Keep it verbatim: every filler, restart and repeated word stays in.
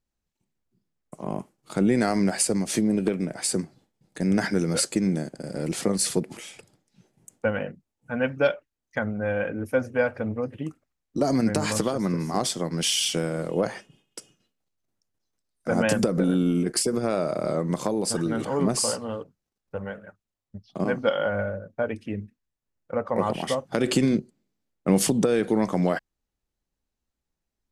اه خلينا يا عم نحسمها، في مين غيرنا يحسمها؟ كان احنا اللي ماسكين آه، الفرنس فوتبول. تمام، هنبدأ. كان آه، اللي فاز بيها كان رودري لا من من تحت بقى، مانشستر من سيتي. عشرة مش آه، واحد. تمام هتبدأ تمام. باللي كسبها، آه، نخلص احنا نقول الحماس. القائمة. تمام يعني. اه نبدأ. آه، هاري كين رقم رقم عشرة. عشرة هاري كين، المفروض ده يكون رقم واحد.